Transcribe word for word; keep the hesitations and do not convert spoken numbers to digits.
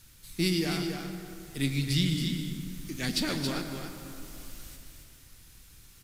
iya rigiji Gachagua